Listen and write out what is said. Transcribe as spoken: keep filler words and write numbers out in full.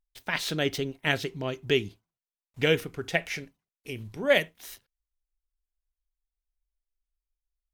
fascinating as it might be, go for protection in breadth,